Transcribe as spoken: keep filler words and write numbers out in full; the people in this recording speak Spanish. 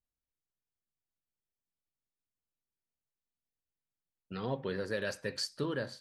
No, puedes hacer las texturas.